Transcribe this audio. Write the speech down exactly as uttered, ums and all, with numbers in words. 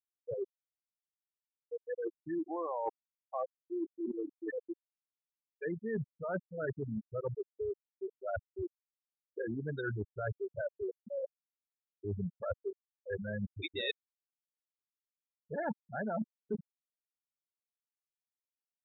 in a new world, uh, they did such like an incredible thing this last week that even their disciples had to admit it was impressive. Amen. We did. Yeah, I know.